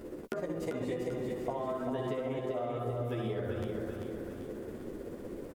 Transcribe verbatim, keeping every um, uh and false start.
contingent on the day of the year.